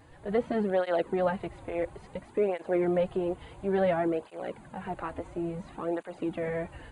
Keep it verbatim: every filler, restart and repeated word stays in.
But this is really like real life experience, experience where you're making, you really are making like a hypothesis, following the procedure,